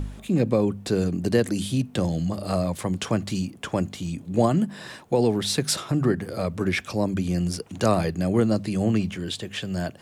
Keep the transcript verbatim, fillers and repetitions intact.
Talking about uh, the deadly heat dome uh, from twenty twenty-one, well over six hundred uh, British Columbians died. Now, we're not the only jurisdiction that